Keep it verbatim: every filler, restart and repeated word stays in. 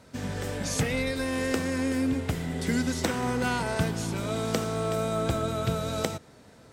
Sailing to the starlight sun.